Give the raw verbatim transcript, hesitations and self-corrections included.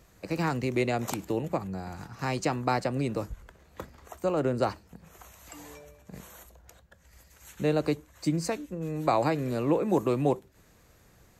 Khách hàng thì bên em chỉ tốn khoảng hai trăm ba trăm nghìn thôi. Rất là đơn giản. Nên là cái chính sách bảo hành lỗi một đổi một